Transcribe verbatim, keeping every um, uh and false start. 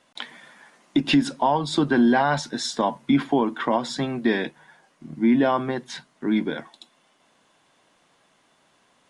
It is also the last stop before crossing the Willamette River.